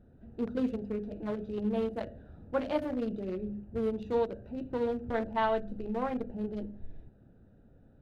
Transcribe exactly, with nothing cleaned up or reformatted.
inclusion through technology means that whatever we do, we ensure that people are empowered to be more independent,